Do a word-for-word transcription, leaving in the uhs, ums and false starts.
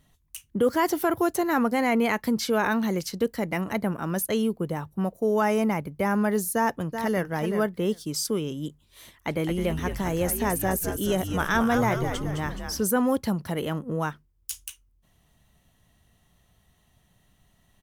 Doka ta farko tana magana ne akan cewa an halicci dukkan ɗan adam a matsayi guda kuma kowa yana da damar zaɓin kalar rayuwar da yake so ya yi. A dalilin haka ya sa za su iya mu'amala da juna su zamo tamkar 'yan uwa.